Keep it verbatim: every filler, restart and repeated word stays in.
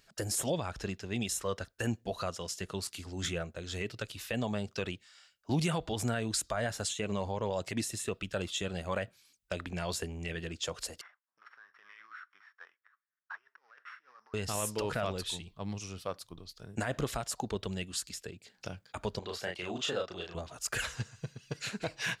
ten Slovák, ktorý to vymyslel, tak ten pochádzal z Tekovských Lužian, takže je to taký fenomén, ktorý ľudia ho poznajú, spája sa s Čiernou horou, ale keby ste si ho pýtali v Čiernej hore, tak by naozaj nevedeli, čo chceť. Dostanete nejužký steak. A je to lepšie, lebo je stokrát lepší. A možno, že facku dostanete. Najprv facku, potom negušský steak. Tak. A potom dostanete účet a to bude druhá facka.